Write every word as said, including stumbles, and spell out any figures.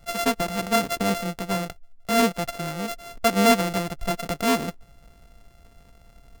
The people who once mentioned the word